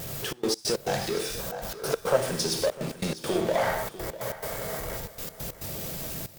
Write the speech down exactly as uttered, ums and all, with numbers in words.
Tool is still active. The Preferences button in the toolbar.